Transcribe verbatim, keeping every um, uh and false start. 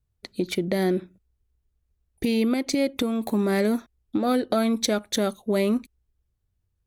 i Sudan. Pii ma tye tung kumalo mol ony cokcok weng.